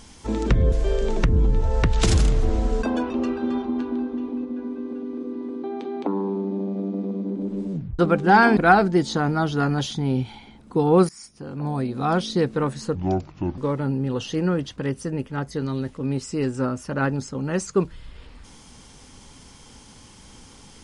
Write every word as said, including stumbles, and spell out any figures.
Dobar dan, Pravdića, naš današnji gost, moj i vaš, je profesor doktor Goran Milošinović, predsjednik Nacionalne komisije za saradnju sa UNESCO-om.